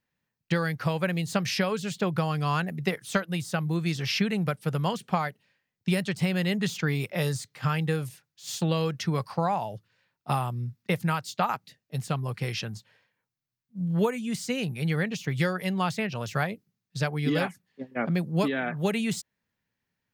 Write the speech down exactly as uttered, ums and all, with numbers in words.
during COVID. I mean, some shows are still going on. I mean, there, certainly some movies are shooting, but for the most part, the entertainment industry is kind of slowed to a crawl, um, if not stopped in some locations. What are you seeing in your industry? You're in Los Angeles, right? Is that where you yeah, live? Yeah, yeah. I mean, what yeah. what are you